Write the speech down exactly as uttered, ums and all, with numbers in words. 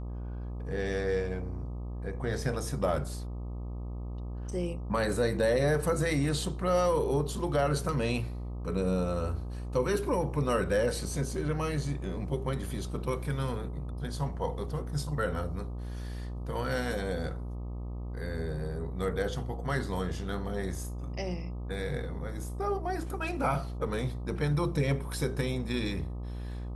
é, é, conhecendo as cidades. Sim. Mas a ideia é fazer isso para outros lugares também. Pra, talvez para o Nordeste assim, seja mais, um pouco mais difícil, porque eu estou aqui no, eu tô em São Paulo, eu estou aqui em São Bernardo, né? Então é, é, o Nordeste é um pouco mais longe, né? Mas, É. é, mas, não, mas também dá, também. Depende do tempo que você tem de,